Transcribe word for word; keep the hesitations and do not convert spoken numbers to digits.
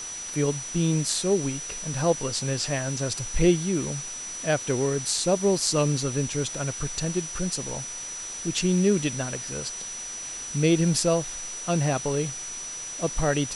feel being so weak and helpless in his hands as to pay you, afterwards, several sums of interest on a pretended principal, which he knew did not exist, made himself, unhappily, a party to